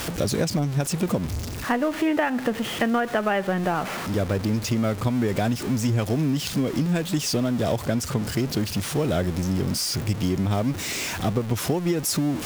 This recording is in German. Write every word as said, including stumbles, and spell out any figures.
Also erstmal herzlich willkommen. Hallo, vielen Dank, dass ich erneut dabei sein darf. Ja, bei dem Thema kommen wir gar nicht um Sie herum, nicht nur inhaltlich, sondern ja auch ganz konkret durch die Vorlage, die Sie uns gegeben haben. Aber bevor wir zu